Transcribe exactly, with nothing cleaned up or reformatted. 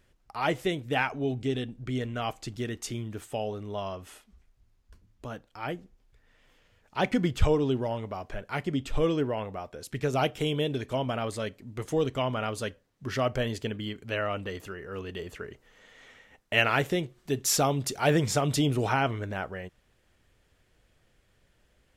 I think that will get it, be enough to get a team to fall in love. But I I could be totally wrong about Penny. I could be totally wrong about this because I came into the combine. I was like, before the combine, I was like, Rashad Penny's going to be there on day three, early day three. And I think that some, t- I think some teams will have him in that range.